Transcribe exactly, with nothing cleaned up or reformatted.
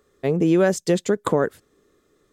The U S District Court